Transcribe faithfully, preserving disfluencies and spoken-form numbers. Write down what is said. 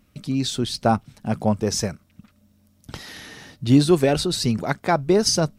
que isso está acontecendo. Diz o verso cinco, a cabeça